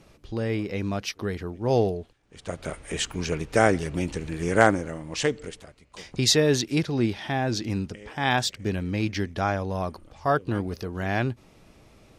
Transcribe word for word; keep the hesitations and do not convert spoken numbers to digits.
play a much greater role. He says Italy has in the past been a major dialogue partner with Iran,